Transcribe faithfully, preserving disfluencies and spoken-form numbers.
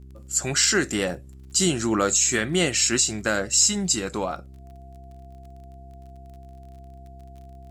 从试点进入了全面实行的新阶段。